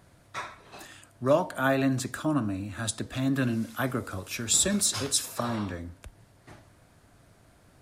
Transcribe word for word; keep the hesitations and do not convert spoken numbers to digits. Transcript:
Rock Island's economy has depended on agriculture since its founding.